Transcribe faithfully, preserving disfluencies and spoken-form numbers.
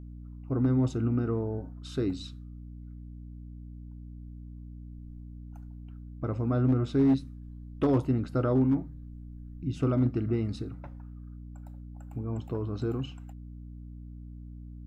Formemos el número seis. Para formar el número seis, todos tienen que estar a uno y solamente el B en cero. Pongamos todos a ceros.